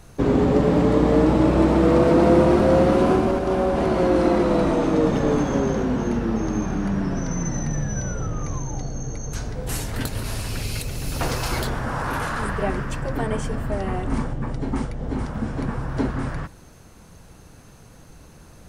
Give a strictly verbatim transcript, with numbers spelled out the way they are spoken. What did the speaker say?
Zdravíčko, pane šofér.